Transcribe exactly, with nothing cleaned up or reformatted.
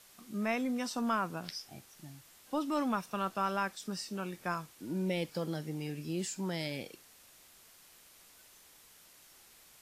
μέλη μιας ομάδας. Έτσι, ναι. Πώς μπορούμε αυτό να το αλλάξουμε συνολικά? Με το να δημιουργήσουμε